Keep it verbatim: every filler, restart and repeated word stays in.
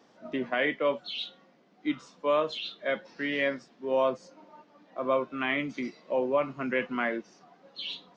The height of its first appearance was about ninety or one hundred miles.